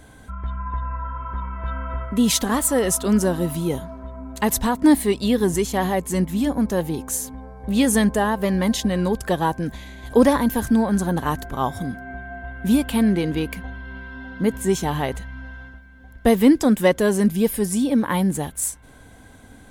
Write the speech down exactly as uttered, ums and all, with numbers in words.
Die Straße ist unser Revier. Als Partner für Ihre Sicherheit sind wir unterwegs. Wir sind da, wenn Menschen in Not geraten oder einfach nur unseren Rat brauchen. Wir kennen den Weg. Mit Sicherheit. Bei Wind und Wetter sind wir für Sie im Einsatz.